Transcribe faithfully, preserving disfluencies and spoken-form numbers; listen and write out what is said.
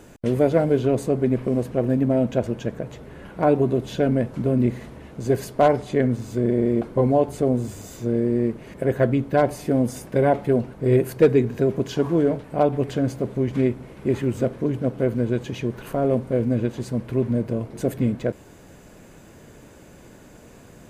Uważamy, że osoby niepełnosprawne nie mają czasu czekać. Albo dotrzemy do nich ze wsparciem, z pomocą, z rehabilitacją, z terapią wtedy, gdy tego potrzebują, albo często później jest już za późno, pewne rzeczy się utrwalą, pewne rzeczy są trudne do cofnięcia.